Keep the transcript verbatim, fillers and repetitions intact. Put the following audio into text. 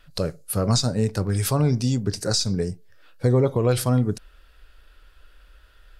طيب فمثلا ايه، طب الفانل دي بتتقسم ليه؟ فاجي اقول لك والله الفانل بت...